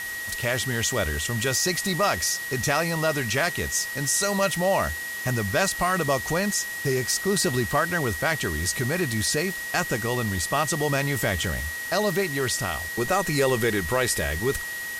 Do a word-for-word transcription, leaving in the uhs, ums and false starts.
Cashmere sweaters from just sixty bucks, Italian leather jackets, and so much more. And the best part about Quince, they exclusively partner with factories committed to safe, ethical, and responsible manufacturing. Elevate your style without the elevated price tag with